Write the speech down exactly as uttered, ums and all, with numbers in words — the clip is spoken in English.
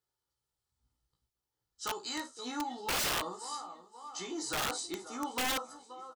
So if you love Jesus, if you love